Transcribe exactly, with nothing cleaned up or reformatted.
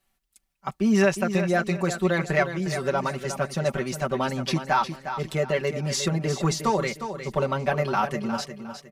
A Pisa è stato inviato in questura il preavviso della manifestazione prevista domani in città per chiedere le dimissioni del questore dopo le manganellate di una